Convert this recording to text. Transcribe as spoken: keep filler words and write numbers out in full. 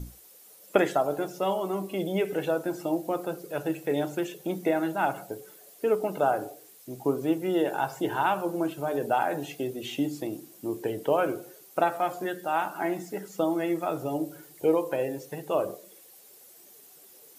prestava atenção ou não queria prestar atenção quanto a essas diferenças internas da África. Pelo contrário, inclusive acirrava algumas rivalidades que existissem no território para facilitar a inserção e a invasão europeia nesse território.